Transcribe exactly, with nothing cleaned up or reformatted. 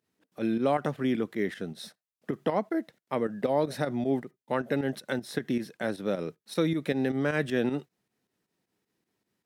A lot of relocations. To top it, our dogs have moved continents and cities as well. So you can imagine